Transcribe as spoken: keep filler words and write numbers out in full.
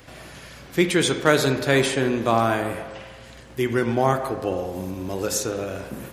Features a presentation by the remarkable Melissa